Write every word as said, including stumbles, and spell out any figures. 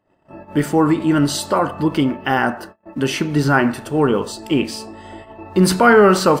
before we even start looking at the ship design tutorials is inspire yourself